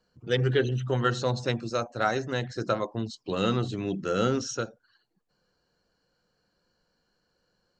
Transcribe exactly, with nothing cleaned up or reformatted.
Lembro que a gente conversou uns tempos atrás, né? Que você estava com uns planos de mudança.